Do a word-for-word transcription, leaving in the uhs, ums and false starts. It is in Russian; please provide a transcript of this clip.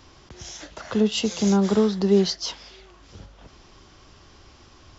включи киногруз двести